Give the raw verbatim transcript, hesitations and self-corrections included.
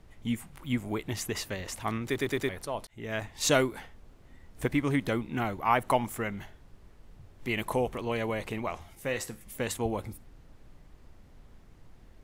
You've you've witnessed this firsthand. It's odd. Yeah. So, for people who don't know, I've gone from being a corporate lawyer working, well, first of, first of all working